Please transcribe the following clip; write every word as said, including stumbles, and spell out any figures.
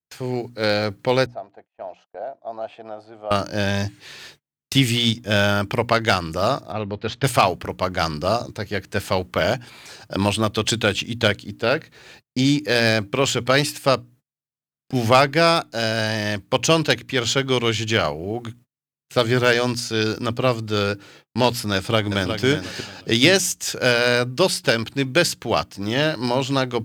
Tu, e, polecam tę książkę. Ona się nazywa e, T V e, Propaganda, albo też T V Propaganda, tak jak T V P. E, można to czytać i tak, i tak. I e, proszę Państwa, uwaga, e, początek pierwszego rozdziału, zawierający naprawdę mocne fragmenty, jest e, dostępny bezpłatnie. Można go